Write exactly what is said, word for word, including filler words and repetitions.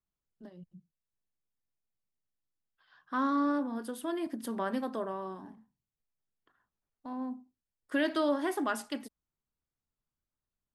네. 아, 맞아. 손이 그쵸. 많이 가더라. 어, 그래도 해서 맛있게 드,